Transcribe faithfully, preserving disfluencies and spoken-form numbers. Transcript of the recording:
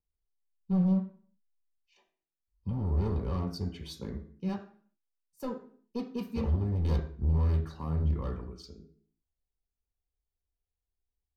Mm-hmm. Oh, really? Oh, that's interesting. Yeah. So if, if you... The older you get, the more inclined you are to listen.